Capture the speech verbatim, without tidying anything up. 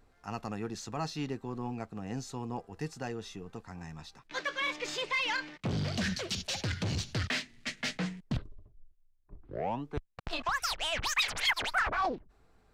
あなたのより素晴らしいレコード音楽の演奏のお手伝いをしようと考えました。男らしく小さいよ。